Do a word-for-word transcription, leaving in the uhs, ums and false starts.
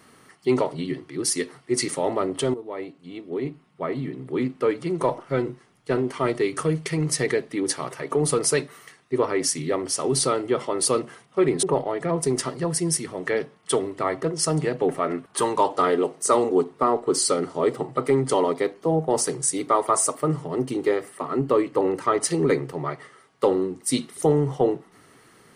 英國議員表示，呢次訪問將會為議會委員會對英國向印太地區傾斜嘅調查提供信息。呢個係時任首相約翰遜去年中國外交政策優先事項嘅重大更新嘅一部分。中國大陸週末包括上海同北京在內嘅多個城市爆發十分罕見嘅反對動態清零同埋動輒封控。